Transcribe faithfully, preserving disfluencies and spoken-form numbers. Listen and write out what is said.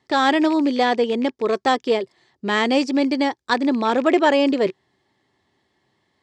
കാരണവുമില്ലാതെ എന്നെ പുറത്താക്കിയാൽ മാനേജ്മെൻറിന് അതിന് മറുപടി പറയേണ്ടി വരും.